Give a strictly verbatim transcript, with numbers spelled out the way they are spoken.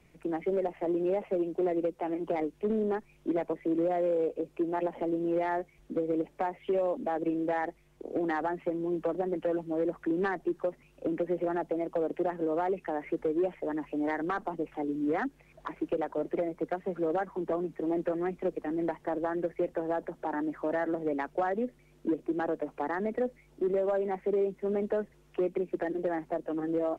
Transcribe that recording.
La estimación de la salinidad se vincula directamente al clima y la posibilidad de estimar la salinidad desde el espacio va a brindar un avance muy importante en todos los modelos climáticos. Entonces se van a tener coberturas globales, cada siete días se van a generar mapas de salinidad, así que la cobertura en este caso es global junto a un instrumento nuestro que también va a estar dando ciertos datos para mejorar los del Aquarius y estimar otros parámetros, y luego hay una serie de instrumentos que principalmente van a estar tomando